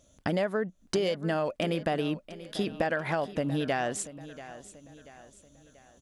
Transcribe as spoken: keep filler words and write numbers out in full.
I never did know anybody keep better health than he does.